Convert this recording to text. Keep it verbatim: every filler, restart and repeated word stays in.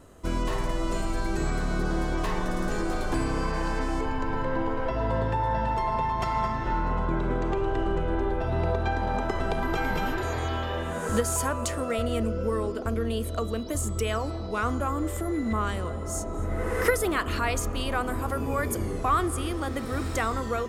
The subterranean world underneath Olympus Dale wound on for miles. Cruising at high speed on their hoverboards, Bonzi led the group down a road